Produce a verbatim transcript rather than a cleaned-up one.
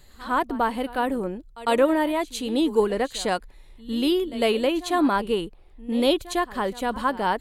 हात बाहेर काढून अडवणाऱ्या चिनी गोलरक्षक ली लैलैच्या मागे नेटच्या खालच्या भागात